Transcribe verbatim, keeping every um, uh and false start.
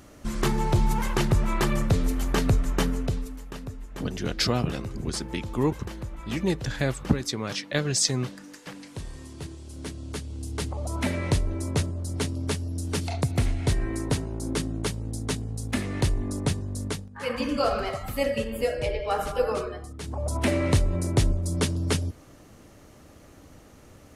When you are traveling with a big group, you need to have pretty much everything Vendita gomme, servizio e deposito gomme.